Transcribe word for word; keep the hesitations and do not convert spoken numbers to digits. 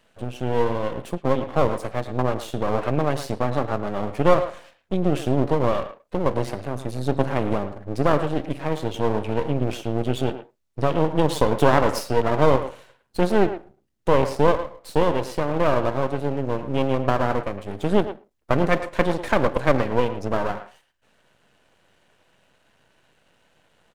就是出国以后我才开始慢慢吃的，我才慢慢习惯上他们了。我觉得印度食物跟我跟我的想象其实是不太一样的。你知道，就是一开始的时候，我觉得印度食物就是你知道用用手抓着吃，然后就是对所有所有的香料，然后就是那种黏黏巴巴的感觉，就是反正它它就是看着不太美味，你知道吧？